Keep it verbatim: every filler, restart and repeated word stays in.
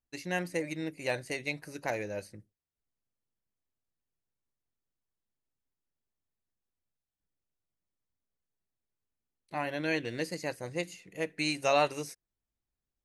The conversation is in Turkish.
Dışın hem sevgilini yani seveceğin kızı kaybedersin. Aynen öyle. Ne seçersen seç hep bir zarardasın.